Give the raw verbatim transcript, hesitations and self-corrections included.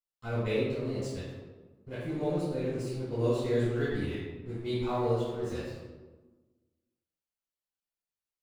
I obeyed until the instant, and a few moments later the scene below stairs was repeated, with me powerless to resist.